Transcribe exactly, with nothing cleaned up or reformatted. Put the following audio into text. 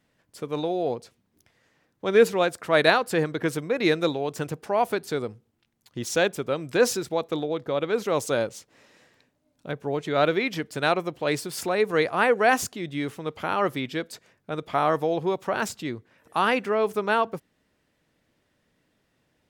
to the Lord. When the Israelites cried out to him because of Midian, the Lord sent a prophet to them. He said to them, "This is what the Lord God of Israel says. I brought you out of Egypt and out of the place of slavery. I rescued you from the power of Egypt and the power of all who oppressed you. I drove them out before